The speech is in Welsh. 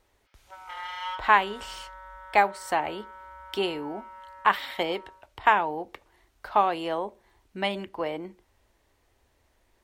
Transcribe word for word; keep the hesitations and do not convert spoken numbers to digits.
Paill, gawsau, giw, achub, pawb, coel, meingwyn.